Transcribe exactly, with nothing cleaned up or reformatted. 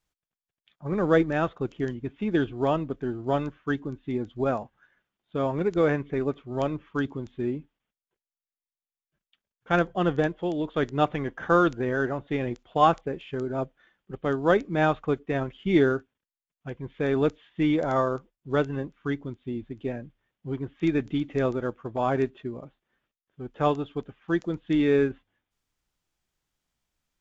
I'm going to right mouse click here, and you can see there's run, but there's run frequency as well. So I'm going to go ahead and say let's run frequency. Kind of uneventful. It looks like nothing occurred there. I don't see any plots that showed up. But if I right mouse click down here, I can say let's see our resonant frequencies again. We can see the details that are provided to us. So it tells us what the frequency is